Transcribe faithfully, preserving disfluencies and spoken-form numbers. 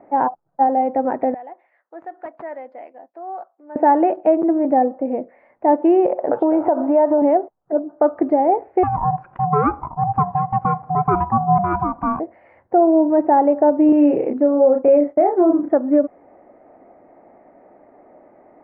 डाला है, टमाटर डाला है, वो सब कच्चा रह जाएगा। तो मसाले एंड में डालते हैं ताकि पूरी सब्जियां जो है सब पक जाए। फिर तो वो मसाले का भी जो टेस्ट है वो सब्जियों